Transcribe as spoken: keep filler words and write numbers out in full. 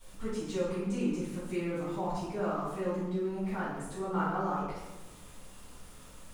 Pretty joke indeed, if for fear of a haughty girl failed in doing a kindness to a man I liked.